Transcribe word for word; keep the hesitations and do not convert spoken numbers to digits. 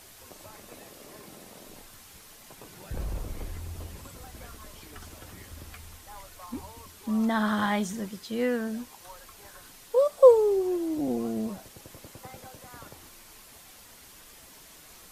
Nice, look at you. Woohoo!